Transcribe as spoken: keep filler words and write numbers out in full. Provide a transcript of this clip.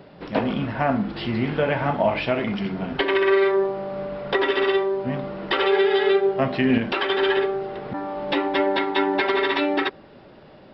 یعنی این هم تریل داره هم آرشه رو اینجوری داره. هم تریل